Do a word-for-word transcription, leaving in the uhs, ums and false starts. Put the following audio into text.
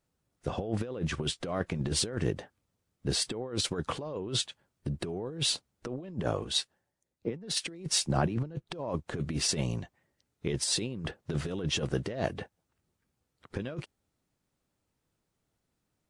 The whole village was dark and deserted. The stores were closed, the doors, the windows. In the streets, not even a dog could be seen. It seemed the village of the dead. Pinocchio